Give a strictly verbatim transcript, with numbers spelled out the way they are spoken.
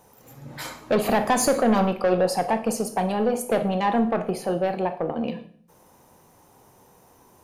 El fracaso económico y los ataques españoles terminaron por disolver la colonia.